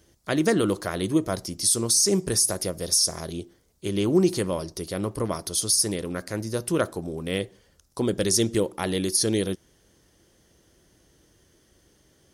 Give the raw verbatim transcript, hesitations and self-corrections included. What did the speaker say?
A livello locale i due partiti sono sempre stati avversari e le uniche volte che hanno provato a sostenere una candidatura comune, come per esempio alle elezioni regionali